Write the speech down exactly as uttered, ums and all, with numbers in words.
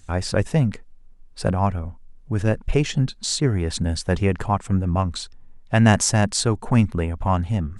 "Ice, I think," said Otto, with that patient seriousness that he had caught from the monks, and that sat so quaintly upon him.